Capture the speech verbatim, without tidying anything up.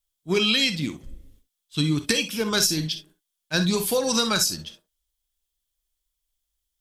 will lead you. So you take the message and you follow the message.